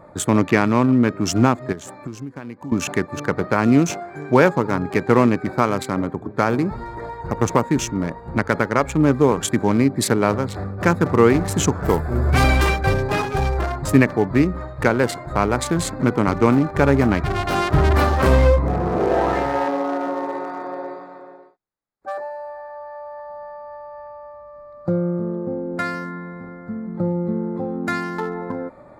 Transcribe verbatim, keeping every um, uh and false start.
των ωκεανών με τους ναύτες, τους μηχανικούς και τους καπετάνιους που έφαγαν και τρώνε τη θάλασσα με το κουτάλι, θα προσπαθήσουμε να καταγράψουμε εδώ στη Φωνή της Ελλάδας κάθε πρωί στις οκτώ. Στην εκπομπή «Καλές θάλασσες» με τον Αντώνη Καραγιαννάκη.